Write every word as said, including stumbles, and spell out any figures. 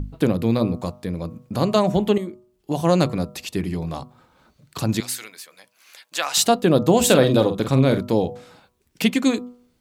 っていうのはどうなるのかっていうのがだんだん本当に分からなくなってきているような感じがするんですよね。じゃあ明日っていうのはどうしたらいいんだろうって考えると結局